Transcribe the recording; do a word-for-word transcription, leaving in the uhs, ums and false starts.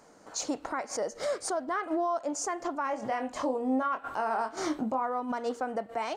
cheap prices. So that will incentivize them to not uh, borrow money from the bank.